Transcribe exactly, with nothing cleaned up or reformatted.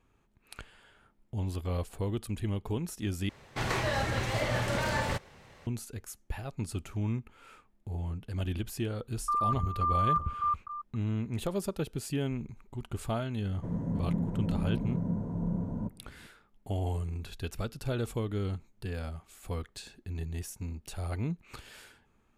unserer Folge zum Thema Kunst. Ihr seht, Kunstexperten zu tun und Emma Delipsia ist auch noch mit dabei. Ich hoffe, es hat euch bis hierhin gut gefallen, ihr wart gut unterhalten. Und der zweite Teil der Folge, der folgt in den nächsten Tagen.